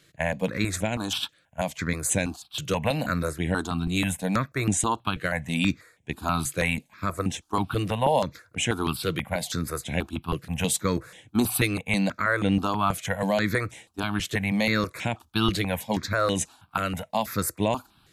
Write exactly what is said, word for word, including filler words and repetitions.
uh, but eight vanished after being sent to Dublin. And as we heard on the news, they're not being sought by Gardaí because they haven't broken the law. I'm sure there will still be questions as to how people can just go missing in Ireland, though, after arriving. The Irish Daily Mail, Cap building of hotels and office block.